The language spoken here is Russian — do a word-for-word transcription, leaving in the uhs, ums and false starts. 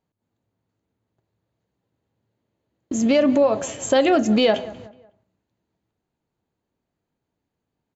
sberbox салют сбер